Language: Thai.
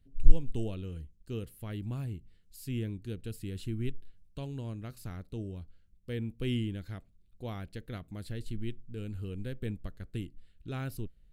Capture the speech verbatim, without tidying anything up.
ท่วมตัวเลยเกิดไฟไหม้เสี่ยงเกือบจะเสียชีวิตต้องนอนรักษาตัวเป็นปีนะครับกว่าจะกลับมาใช้ชีวิตเดินเหินได้เป็นปกติล่าสุด